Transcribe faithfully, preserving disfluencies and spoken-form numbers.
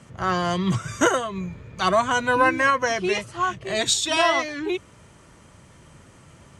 Um, I don't have none right now, baby. He's talking. And shave. No, he